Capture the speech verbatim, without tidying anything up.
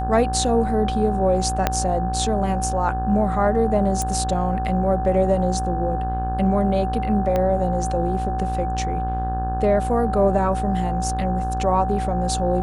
Right so heard he a voice that said, Sir Launcelot, more harder than is the stone, and more bitter than is the wood, and more naked and barer than is the leaf of the fig tree. Therefore go thou from hence, and withdraw thee from this holy